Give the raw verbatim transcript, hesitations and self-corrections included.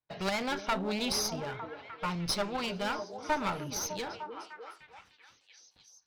plena fa bullícia, panxa buida fa malícia.